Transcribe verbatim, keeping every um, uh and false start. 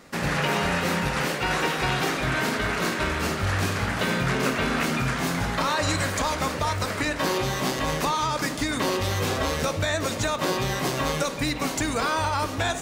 People too, I mess